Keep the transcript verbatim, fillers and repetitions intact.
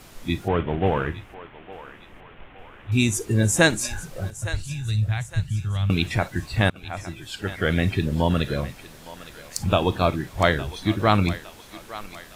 before the Lord. He's, in a sense, appealing back to Deuteronomy chapter ten, a passage of scripture I mentioned a moment ago, about what God requires. Deuteronomy